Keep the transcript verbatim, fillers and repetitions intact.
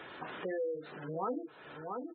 There is one, one,